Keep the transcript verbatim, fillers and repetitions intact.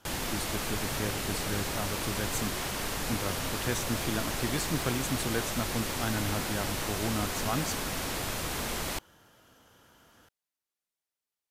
düstere gefährdetes Welterbe zu setzen. Unter Protesten vieler Aktivisten verließen zuletzt nach rund eineinhalb Jahren Corona zwangs